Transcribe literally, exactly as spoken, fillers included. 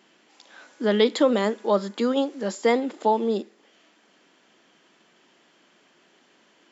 The little man was doing the same for me.